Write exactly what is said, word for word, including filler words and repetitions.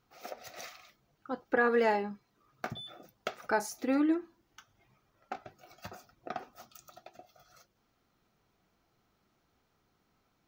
Отправляю в кастрюлю.